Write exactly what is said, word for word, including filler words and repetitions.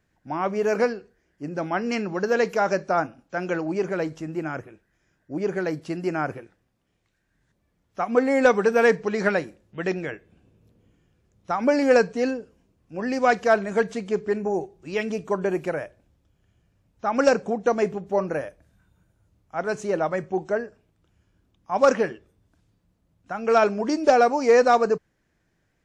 மாவீரர்கள் இந்த மண்ணின் விடுதலைக்காகத்தான் தங்கள் உயிர்களை சிந்தினார்கள் உயிர்களை சிந்தினார்கள். தமிழீழ விடுதலை புலிகளை விடுங்கள். தமிழீழத்தில் முள்ளிவாய்க்கால் நிகழ்ச்சிக்கு பின்பு இயங்கிக் கொண்டிருக்கிற தமிழர் கூட்டமைப்பு போன்ற அரசியல் அமைப்புகள் அவர்கள் தங்களால் முடிந்த அளவு ஏதாவது